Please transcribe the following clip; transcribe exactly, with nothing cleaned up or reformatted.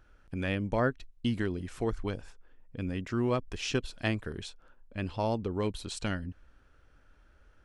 And they embarked eagerly forthwith, and they drew up the ship's anchors, and hauled the ropes astern.